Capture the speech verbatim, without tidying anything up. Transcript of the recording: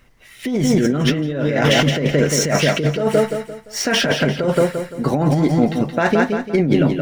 Fils de l'ingénieur et architecte Serge Ketov, Sacha Ketov grandit entre Paris et Milan.